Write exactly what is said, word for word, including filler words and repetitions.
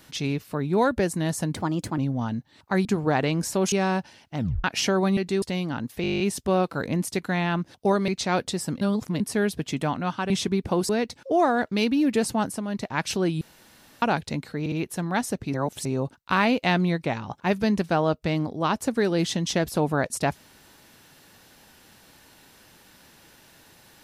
for your business in twenty twenty-one? Are you dreading social media and not sure when you do staying on Facebook or Instagram, or reach out to some influencers, but you don't know how to, you should be posting it? Or maybe you just want someone to actually use product and create some recipes for you. I am your gal. I've been developing lots of relationships over at Steph